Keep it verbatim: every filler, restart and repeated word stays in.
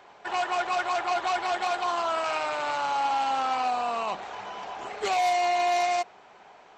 Gol, gol, gol, gol, gol, gol, gol, gol, gol!